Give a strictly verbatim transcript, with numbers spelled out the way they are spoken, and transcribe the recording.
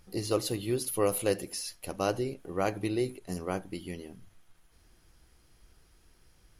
It is also used for athletics, kabaddi, rugby league and rugby union.